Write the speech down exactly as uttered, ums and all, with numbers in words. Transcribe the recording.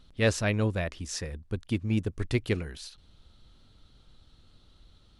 "Yes, I know that," he said, "but give me the particulars."